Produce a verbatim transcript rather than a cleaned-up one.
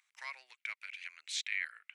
Cradle looked up at him and stared.